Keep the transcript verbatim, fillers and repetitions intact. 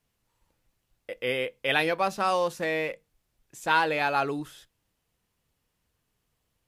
Eh, el año pasado se sale a la luz